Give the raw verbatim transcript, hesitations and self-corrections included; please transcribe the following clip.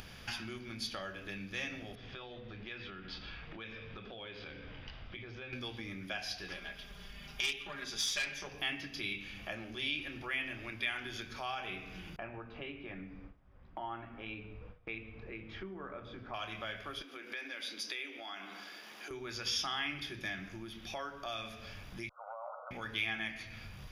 movement started, and then we'll fill the gizzards with the poison, because then they'll be invested in it. Acorn is a central entity, and Lee and Brandon went down to Zuccotti and were taken on a, a, a tour of Zuccotti by a person who had been there since day one, who was assigned to them, who was part of the organic